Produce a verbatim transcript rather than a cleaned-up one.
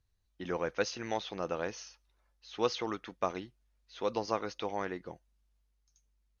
Il aurait facilement son adresse, soit sur le Tout-Paris, soit dans un restaurant élégant.